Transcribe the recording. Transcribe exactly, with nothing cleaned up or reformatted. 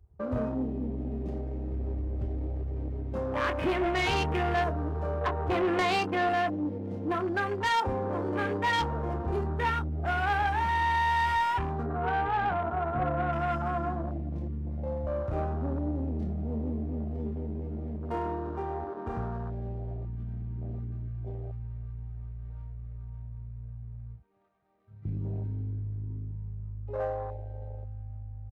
I can't make it love, I can't make it love. No, no, no, no, no, you don't. Oh,